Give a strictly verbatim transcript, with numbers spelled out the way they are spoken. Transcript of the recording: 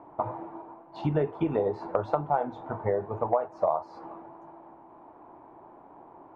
Chilaquiles are sometimes prepared with a white sauce.